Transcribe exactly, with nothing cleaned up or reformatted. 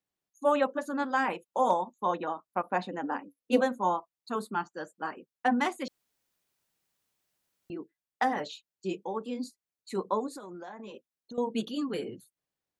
for your personal life or for your professional life, even for Toastmasters life. A message you urge the audience to also learn it to begin with.